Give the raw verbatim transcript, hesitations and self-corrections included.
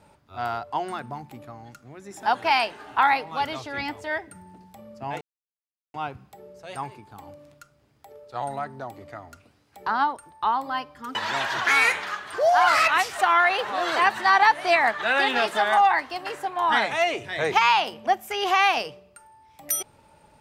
Uh, on like Donkey Kong. What does he say? Okay. All right. What is your answer? It's on like Donkey Kong. It's on like Donkey Kong. Oh, all like Donkey Kong. Oh, I'm sorry. That's not up there. Give me some more. Give me some more. Hey. Hey. Hey. Let's see. Hey.